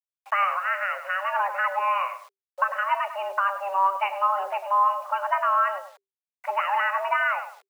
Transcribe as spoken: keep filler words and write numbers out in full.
แต่ว่าอาหารเช้าแล้วก็รสชาติแย่บังคับให้มากินตอนกี่โมงเจ็ดโมงหรือสิบโมงคนเขาจะนอนขยายเวลากันไม่ได้